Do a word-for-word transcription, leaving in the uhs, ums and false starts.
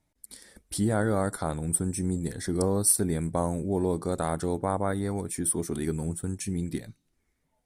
皮亚热尔卡农村居民点是俄罗斯联邦沃洛格达州巴巴耶沃区所属的一个农村居民点。